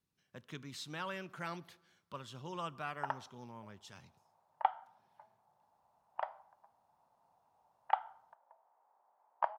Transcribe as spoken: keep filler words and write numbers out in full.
It could be smelly and cramped, but it's a whole lot better than what's going on outside.